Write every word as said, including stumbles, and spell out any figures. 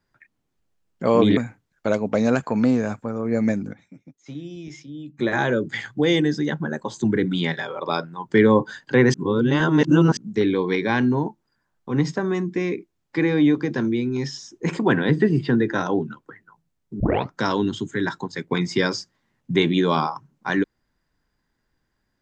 Obvio, Mil- para acompañar las comidas, pues obviamente. Sí, sí, claro, pero bueno, eso ya es mala costumbre mía, la verdad, ¿no? Pero regresando de lo vegano, honestamente creo yo que también es, es que bueno, es decisión de cada uno, pues, ¿no? Cada uno sufre las consecuencias debido a, a lo